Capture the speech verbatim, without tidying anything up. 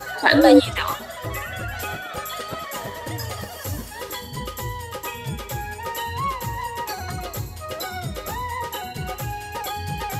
Khoảng bao nhiêu độ?